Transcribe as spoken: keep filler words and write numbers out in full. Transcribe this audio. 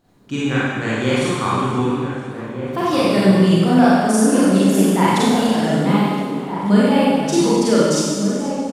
Kim ngạch giá xuất khẩu phát hiện gần một nghìn con lợn có dấu hiệu nhiễm dịch tả châu Phi ở Đồng Nai. Mới đây, chi cục trưởng